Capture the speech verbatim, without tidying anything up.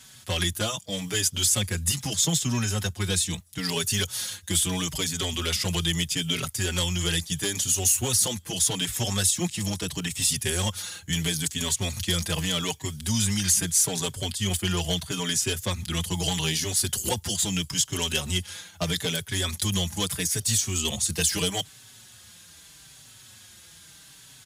par l'État en baisse de cinq à dix pour cent selon les interprétations. Toujours est-il que selon le président de la Chambre des métiers de l'artisanat en Nouvelle-Aquitaine, ce sont soixante pour cent des formations qui vont être déficitaires. Une baisse de financement qui intervient alors que douze mille sept cents apprentis ont fait leur rentrée dans les C F A de notre grande région. C'est trois pour cent de plus que l'an dernier, avec à la clé un taux d'emploi très satisfaisant. C'est assurément